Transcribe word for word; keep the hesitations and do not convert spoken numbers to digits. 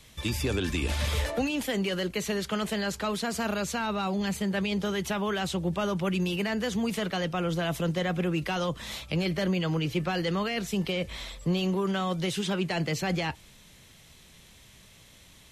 Noticia del día. Un incendio del que se desconocen las causas arrasaba un asentamiento de chabolas ocupado por inmigrantes muy cerca de Palos de la Frontera, pero ubicado en el término municipal de Moguer, sin que ninguno de sus habitantes haya